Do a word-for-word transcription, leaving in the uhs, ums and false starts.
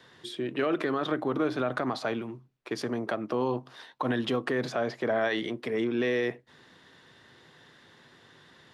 Sí, yo el que más recuerdo es el Arkham Asylum, que se me encantó con el Joker, ¿sabes? Que era increíble.